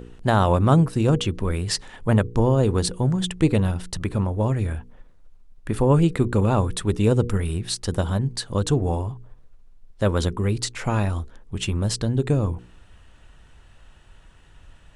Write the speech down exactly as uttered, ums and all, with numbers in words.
Now, among the Ojibways, when a boy was almost big enough to become a warrior, before he could go out with the other braves to the hunt or to war, there was a great trial which he must undergo.